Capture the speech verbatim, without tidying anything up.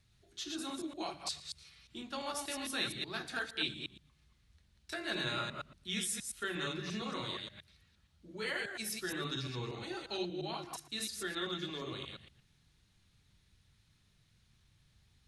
Utilizando what? Então, nós temos aí, letter A. Tanana is Fernando de Noronha. Where is Fernando de Noronha? Ou what is Fernando de Noronha?